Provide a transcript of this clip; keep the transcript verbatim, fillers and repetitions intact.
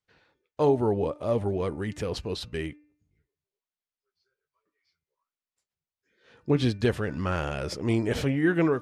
over what over what retail is supposed to be, which is different in my eyes. I mean, if you're going to